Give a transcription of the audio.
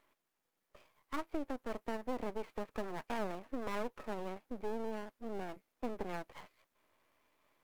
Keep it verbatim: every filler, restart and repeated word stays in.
Ha sido portada de revistas como Elle, Marie Claire, Dunia y Men, entre otras.